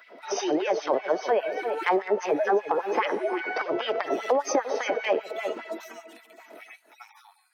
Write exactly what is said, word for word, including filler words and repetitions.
企业所得税、台南减征房产、土地等多项税费。